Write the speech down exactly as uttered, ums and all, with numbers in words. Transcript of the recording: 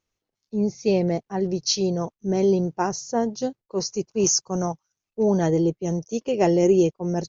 Insieme al vicino Mellin Passage costituiscono una delle più antiche gallerie commerciali